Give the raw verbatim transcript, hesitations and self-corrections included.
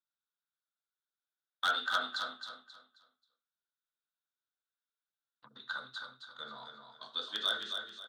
Alicante, genau, genau. Ach, das wird eigentlich, eigentlich,